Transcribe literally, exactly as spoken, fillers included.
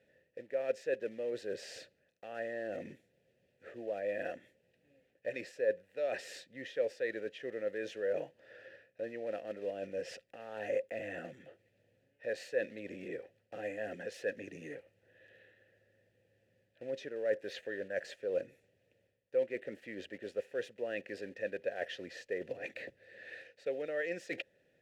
And God said to Moses, I am who I am. And he said, thus you shall say to the children of Israel. And then you want to underline this, I am has sent me to you. I am has sent me to you. I want you to write this for your next fill-in. Don't get confused because the first blank is intended to actually stay blank. So when our insecurity